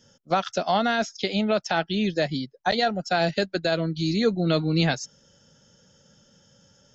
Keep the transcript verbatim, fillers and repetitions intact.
وقت آن است که این را تغییر دهید اگر متعهد به درونگیری و گوناگونی هستید.